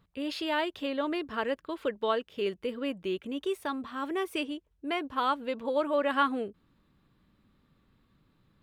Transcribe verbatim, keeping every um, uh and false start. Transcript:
एशियाई खेलों में भारत को फुटबॉल खेलते हुए देखने की संभावना से ही मैं भाव विभोर हो रहा हूँ।